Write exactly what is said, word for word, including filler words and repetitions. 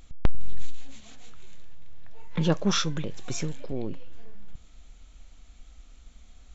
я кушаю блядь поселковый